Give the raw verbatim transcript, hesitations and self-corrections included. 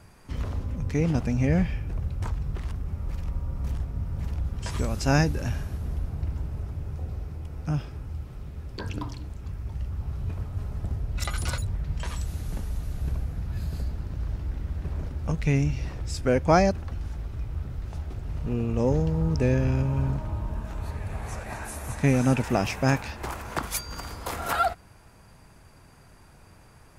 Okay, nothing here. Let's go outside. Oh. Okay, it's very quiet. Hello there. Okay, another flashback.